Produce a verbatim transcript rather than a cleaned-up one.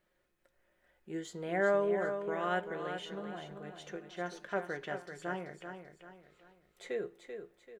Use narrow or broad relational language to adjust coverage as desired. Two.